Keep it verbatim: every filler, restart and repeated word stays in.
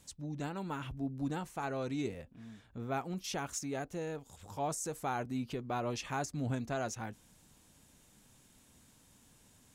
بودن و محبوب بودن فراریه ام. و اون شخصیت خاص فردی که براش هست مهمتر از هر